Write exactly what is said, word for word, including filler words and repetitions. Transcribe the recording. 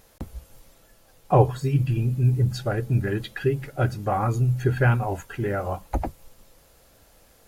Auch sie dienten im Zweiten Weltkrieg als Basen für Fernaufklärer.